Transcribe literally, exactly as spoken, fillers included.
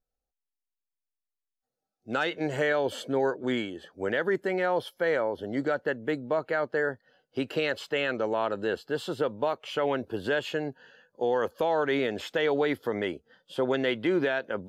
Night and hail, snort, wheeze. When everything else fails and you got that big buck out there, he can't stand a lot of this. This is a buck showing possession or authority and stay away from me. So when they do that, a,